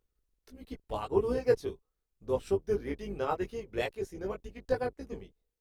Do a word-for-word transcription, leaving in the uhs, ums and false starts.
তুমি কি পাগল হয়ে গেছো? দর্শকদের রেটিং না দেখেই ব্ল্যাকে সিনেমার টিকিটটা কাটলে তুমি?